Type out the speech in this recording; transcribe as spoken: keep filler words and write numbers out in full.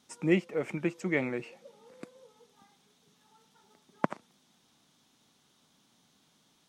Ist nicht öffentlich zugänglich.